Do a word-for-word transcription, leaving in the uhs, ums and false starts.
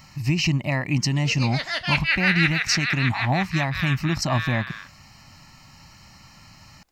Vision Air International mogen per direct zeker een half jaar geen vluchten afwerken.